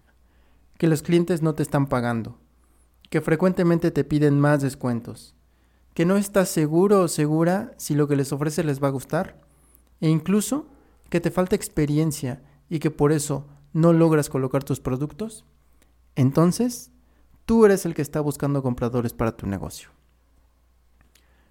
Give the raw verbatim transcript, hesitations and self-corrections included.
que los clientes no te están pagando, que frecuentemente te piden más descuentos, que no estás seguro o segura si lo que les ofreces les va a gustar, e incluso que te falta experiencia y que por eso no logras colocar tus productos, entonces tú eres el que está buscando compradores para tu negocio.